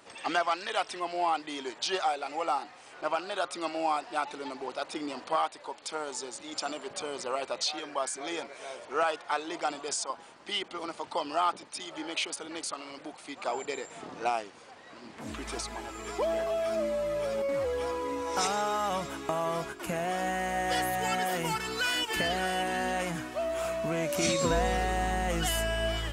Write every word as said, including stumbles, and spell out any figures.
I never need that thing I want to deal with. J Island, hold on. Never need that thing I want to tell you about. I think named Party Cup Thursdays, each and every Thursday, right at Chambers Lane, right at Ligan in there. So people, when they come, right to T V, make sure the next one on the book feed, because we did it live. Prettiest man. Oh, okay. Okay. Ricky Blaze.